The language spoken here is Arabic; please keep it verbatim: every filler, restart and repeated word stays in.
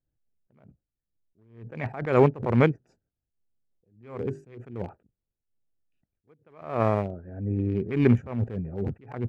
تمام، وتاني حاجة لو أنت فرملت الDRS هيقفل لوحده. وأنت بقى يعني إيه اللي مش فاهمه تاني؟ هو في حاجة